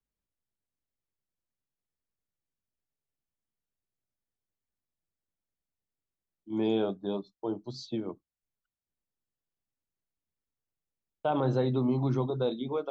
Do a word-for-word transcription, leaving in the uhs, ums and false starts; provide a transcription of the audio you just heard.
Meu Deus, pô, impossível. Tá, mas aí domingo o jogo é da Liga ou é